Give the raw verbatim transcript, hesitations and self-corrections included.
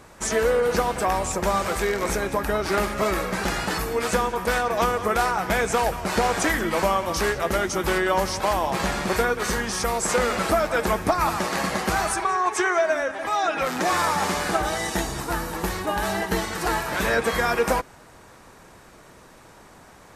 J'entends souvent me dire c'est toi que je veux. Tous les hommes perdent un peu la raison quand il va marcher avec ce déhanchement. Peut-être je suis chanceux, peut-être pas. Merci mon Dieu, elle est folle de moi. Elle est au cas de ton